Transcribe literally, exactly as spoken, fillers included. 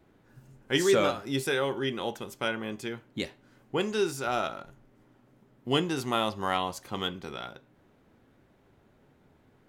Are you reading? So, the, you said oh, reading Ultimate Spider-Man too? Yeah. When does uh, when does Miles Morales come into that?